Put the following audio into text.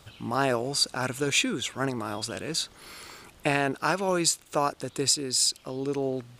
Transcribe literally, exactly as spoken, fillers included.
miles out of those shoes, running miles that is. And I've always thought that this is a little